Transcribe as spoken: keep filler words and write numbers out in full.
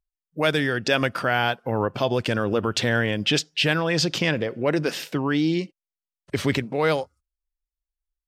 whether you're a Democrat or Republican or Libertarian, just generally as a candidate, what are the three, if we could boil